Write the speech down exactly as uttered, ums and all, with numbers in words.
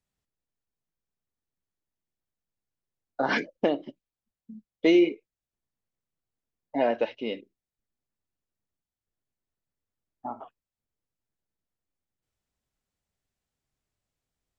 في. ها تحكين. آه.